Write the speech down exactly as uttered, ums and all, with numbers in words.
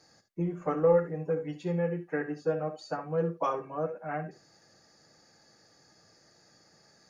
He followed in the visionary tradition of Samuel Palmer and